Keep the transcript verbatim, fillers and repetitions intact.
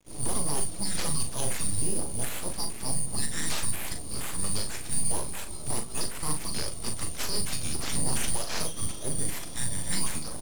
But like, twenty seven thousand more will suffer from radiation sickness in the next few months. But let's not forget that the tragedy of Hiroshima happened almost eighty years ago.